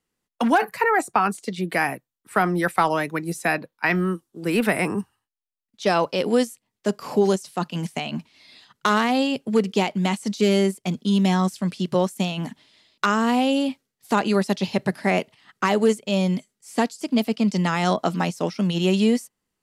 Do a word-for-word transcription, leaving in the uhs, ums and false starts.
What kind of response did you get from your following when you said, I'm leaving? Joe, it was the coolest fucking thing. I would get messages and emails from people saying, I thought you were such a hypocrite. I was in such significant denial of my social media use.